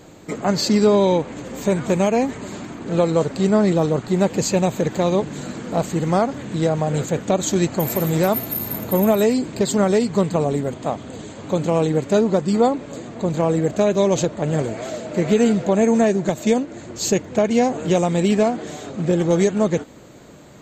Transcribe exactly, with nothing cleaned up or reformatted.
Han sido centenares los lorquinos y las lorquinas que se han acercado a firmar y a manifestar su disconformidad con una ley que es una ley contra la libertad, contra la libertad educativa, contra la libertad de todos los españoles, que quiere imponer una educación sectaria y a la medida del gobierno que